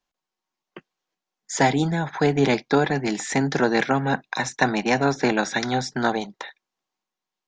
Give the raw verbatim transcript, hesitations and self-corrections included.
Zarina fue directora del Centro de Roma hasta mediados de los años noventa.